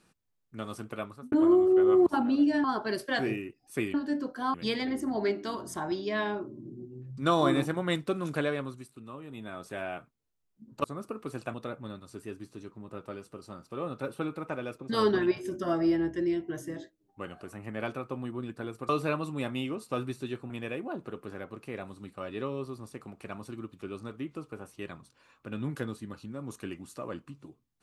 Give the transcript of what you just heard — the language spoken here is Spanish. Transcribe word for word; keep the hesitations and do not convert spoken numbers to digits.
No nos enteramos hasta cuando nos No, graduamos. amiga. Ah, pero espérate, Sí, sí. no te tocaba. Y él en ese momento sabía No, o en ese no. momento nunca le habíamos visto un novio ni nada. O sea, personas, pero pues él también, tra- bueno, no sé si has visto yo cómo trato a las personas, pero bueno, tra- suelo tratar a las No, personas no he bonito. visto todavía, no he tenido el placer. Bueno, pues en general trato muy bonito a las personas. Todos éramos muy amigos, tú has visto yo con era igual, pero pues era porque éramos muy caballerosos, no sé, como que éramos el grupito de los nerditos, pues así éramos. Pero nunca nos imaginamos que le gustaba el pito.